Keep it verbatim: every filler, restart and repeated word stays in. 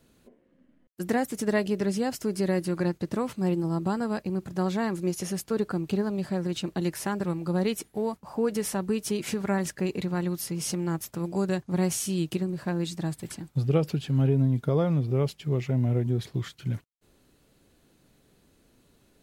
Здравствуйте, дорогие друзья! В студии радио «Град Петров» Марина Лобанова, и мы продолжаем вместе с историком Кириллом Михайловичем Александровым говорить о ходе событий февральской революции семнадцатого года в России. Кирилл Михайлович, здравствуйте. Здравствуйте, Марина Николаевна. Здравствуйте, уважаемые радиослушатели.